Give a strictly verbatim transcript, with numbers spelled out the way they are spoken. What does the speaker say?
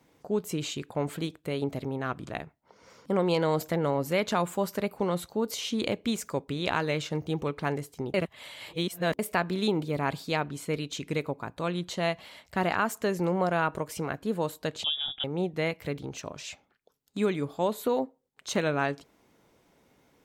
persecuții și conflicte interminabile. În o mie nouă sute nouăzeci au fost recunoscuți și episcopii aleși în timpul clandestinității, stabilind ierarhia Bisericii greco-catolice, care astăzi numără aproximativ o sută cincizeci de mii de credincioși. Iuliu Hosu, celălalt